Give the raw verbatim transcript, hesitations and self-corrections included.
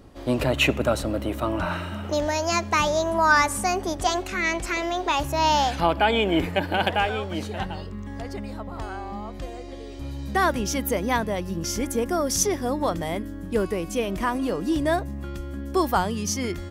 应该去不到什么地方了。你们要答应我，身体健康，长命百岁。好，答应你，答应你。来这里好不好？飞来这里。到底是怎样的饮食结构适合我们，又对健康有益呢？不妨一试。